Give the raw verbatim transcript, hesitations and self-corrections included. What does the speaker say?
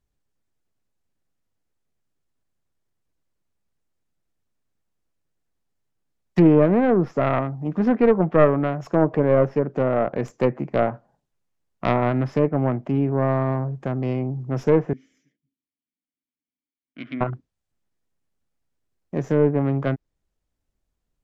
Sí, a mí me gusta. Incluso quiero comprar una. Es como que le da cierta estética. Ah, no sé, como antigua. También, no sé. Si- Ujú. Eso es lo que me encanta.